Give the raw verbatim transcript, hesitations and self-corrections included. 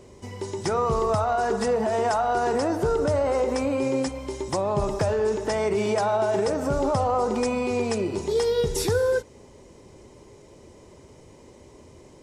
जो आज है आरज़ू मेरी वो कल तेरी आरज़ू होगी।